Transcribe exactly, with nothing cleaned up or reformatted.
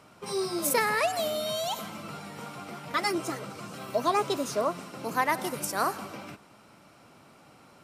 シャイニー。カナンちゃん、おはらけでしょ？おはらけでしょ？